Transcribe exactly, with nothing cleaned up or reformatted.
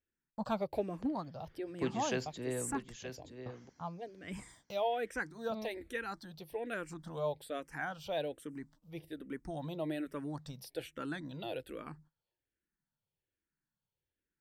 Och kanske komma ihåg då att jo, men jag har ju faktiskt sagt det. Använd mig. Ja, exakt. Och jag mm. tänker att utifrån det här så tror jag också att här så är det också bli, viktigt att bli påminn om en av vår tids största lögner, tror jag.